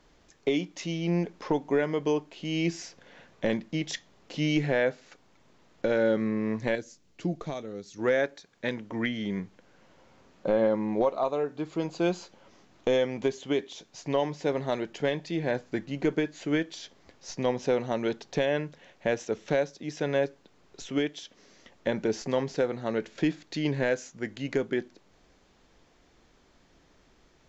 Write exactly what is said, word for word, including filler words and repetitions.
eighteen programmable keys, and each key have um, has two colors, red and green. Um, what other differences? Um, the switch, S N O M seven twenty has the gigabit switch, S N O M seven ten has the fast Ethernet switch, and the S N O M seven fifteen has the gigabit